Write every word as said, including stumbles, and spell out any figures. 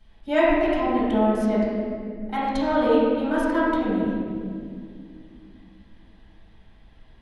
He opened the cabinet door and said, "Anatoly, you must come to me."